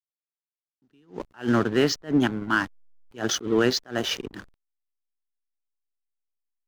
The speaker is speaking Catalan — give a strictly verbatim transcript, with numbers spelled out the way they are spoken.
Viu al nord-est de Myanmar i al sud-oest de la Xina.